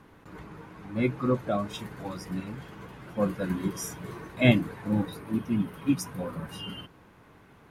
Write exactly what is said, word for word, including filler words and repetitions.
Meckrow Township was named for the lakes and groves within its borders.